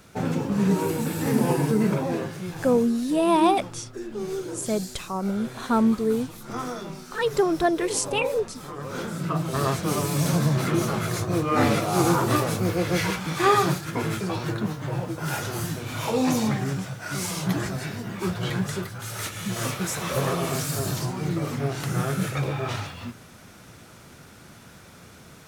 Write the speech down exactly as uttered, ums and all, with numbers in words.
Go yet, said Tommy humbly. I don't understand.